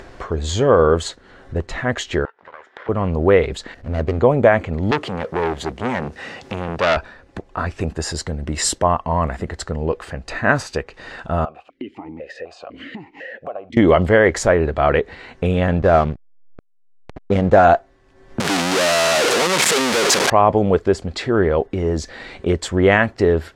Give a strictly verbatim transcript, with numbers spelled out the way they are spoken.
preserves the texture put on the waves. And I've been going back and looking at waves again, and uh, I think this is going to be spot on. I think it's going to look fantastic, uh, if I may say so. But I do. I'm very excited about it. And um, and uh, the uh, only thing that's a problem with this material is it's reactive